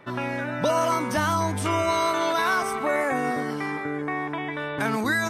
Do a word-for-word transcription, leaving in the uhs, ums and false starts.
But I'm down to one last breath, and we're